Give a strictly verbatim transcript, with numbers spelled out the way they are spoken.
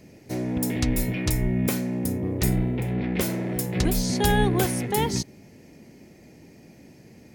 Wish I was special.